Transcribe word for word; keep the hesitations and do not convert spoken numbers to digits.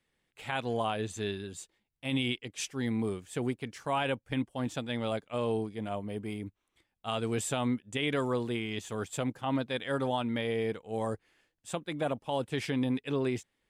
catalyzes any extreme move. So we could try to pinpoint something where like, oh, you know, maybe uh, there was some data release or some comment that Erdogan made or something that a politician in Italy